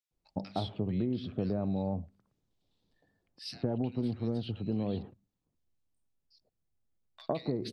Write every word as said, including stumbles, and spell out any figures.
assorbiti, se abbiamo, se ha avuto un'influenza su di noi. Ok,